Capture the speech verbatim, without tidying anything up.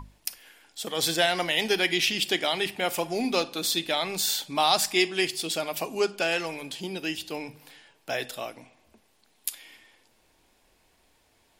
sodass es einen am Ende der Geschichte gar nicht mehr verwundert, dass sie ganz maßgeblich zu seiner Verurteilung und Hinrichtung beitragen.